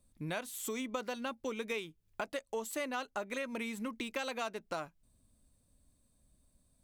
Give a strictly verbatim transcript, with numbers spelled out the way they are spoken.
Nurse ਸੂਈ ਬਦਲਣਾ ਭੁੱਲ ਗਈ ਅਤੇ ਉਸੇ ਨਾਲ ਅਗਲੇ ਮਰੀਜ਼ ਨੂੰ ਟੀਕਾ ਲਗਾ ਦਿੱਤਾ।